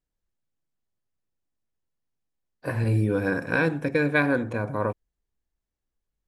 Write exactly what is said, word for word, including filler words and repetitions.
ايوه، آه انت كده فعلا انت هتعرف.